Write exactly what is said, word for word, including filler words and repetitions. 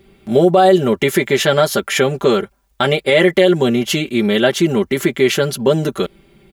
Mobile नोटिफिकेशनां सक्षम कर आनी ऍरटेल मनीचीं ईमेलाचीं नोटिफिकेशन्स बंद कर.